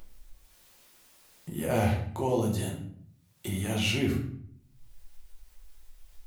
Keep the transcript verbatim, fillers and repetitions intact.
Я голоден, и я жив.